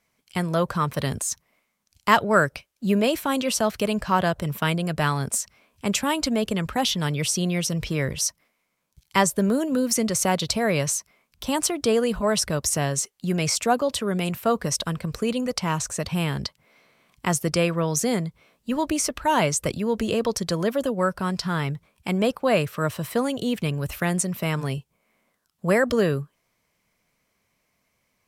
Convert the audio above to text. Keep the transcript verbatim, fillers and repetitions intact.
and low confidence. At work, you may find yourself getting caught up in finding a balance and trying to make an impression on your seniors and peers. As the moon moves into Sagittarius, Cancer Daily Horoscope says you may struggle to remain focused on completing the tasks at hand. As the day rolls in, you will be surprised that you will be able to deliver the work on time and make way for a fulfilling evening with friends and family. Wear blue.